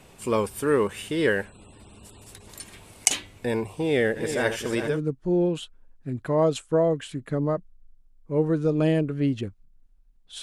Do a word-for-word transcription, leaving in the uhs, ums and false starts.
flow through here, and here is actually the, the pools and cause frogs to come up over the land of Egypt.